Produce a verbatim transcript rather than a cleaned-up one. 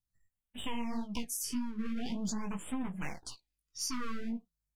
who gets to really enjoy the fruit of it. So